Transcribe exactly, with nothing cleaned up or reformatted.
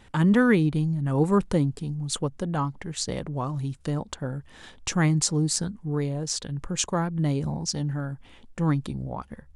Undereating and overthinking was what the doctor said while he felt her translucent wrist and prescribed nails in her drinking water.